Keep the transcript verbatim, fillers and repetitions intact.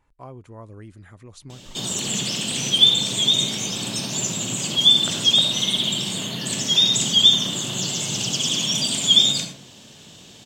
I would rather even have lost my